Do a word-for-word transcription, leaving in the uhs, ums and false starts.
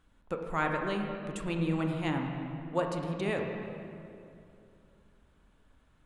But privately, between you and him, what did he do?